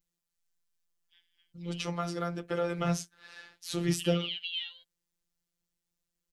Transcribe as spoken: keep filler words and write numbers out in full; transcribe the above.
mucho más grande, pero además su vista